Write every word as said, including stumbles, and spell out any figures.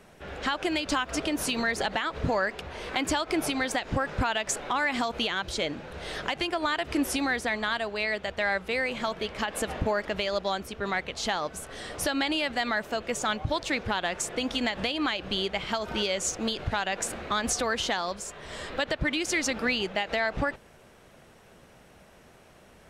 How can they talk to consumers about pork and tell consumers that pork products are a healthy option? I think a lot of consumers are not aware that there are very healthy cuts of pork available on supermarket shelves. So many of them are focused on poultry products, thinking that they might be the healthiest meat products on store shelves. But the producers agreed that there are pork